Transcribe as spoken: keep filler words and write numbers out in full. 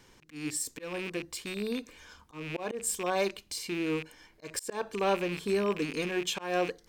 be spilling the tea on what it's like to accept, love, and heal the inner child